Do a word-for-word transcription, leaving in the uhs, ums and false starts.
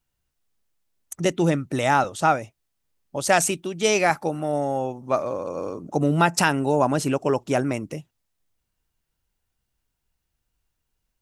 de tus empleados, ¿sabes? O sea, si tú llegas como, uh, como un machango, vamos a decirlo coloquialmente,